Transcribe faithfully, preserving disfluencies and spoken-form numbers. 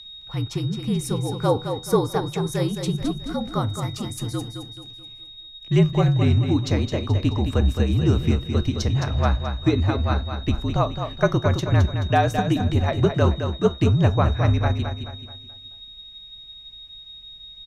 Hành chính khi sổ hộ khẩu, sổ tạm trú giấy chính thức không còn giá trị sử dụng. Liên quan đến vụ cháy tại công ty cổ phần giấy Lửa Việt ở thị trấn Hạ Hòa, huyện Hạ Hòa, tỉnh Phú Thọ, các cơ quan chức năng đã xác định thiệt hại bước đầu ước tính là khoảng hai mươi ba tỷ đồng.